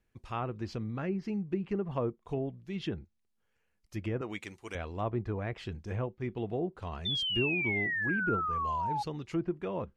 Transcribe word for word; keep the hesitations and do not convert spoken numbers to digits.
part of this amazing beacon of hope called Vision. Together we can put our love into action to help people of all kinds build or rebuild their lives on the truth of God.